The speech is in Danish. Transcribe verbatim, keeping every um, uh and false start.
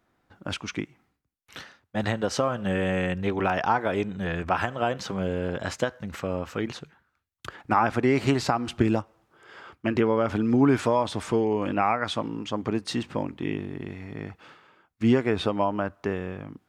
at skulle ske. Man henter så en øh, Nikolaj Agger ind. Øh, var han regnet som øh, erstatning for, for Ilsø? Nej, for det er ikke helt samme spiller. Men det var i hvert fald muligt for os at få en Agger, som, som på det tidspunkt øh, virkede som om, at, øh,